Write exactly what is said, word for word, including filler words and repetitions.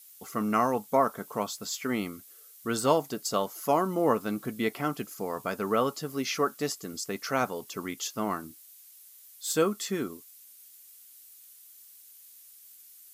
from gnarled bark across the stream resolved itself far more than could be accounted for by the relatively short distance they traveled to reach Thorn. So, too,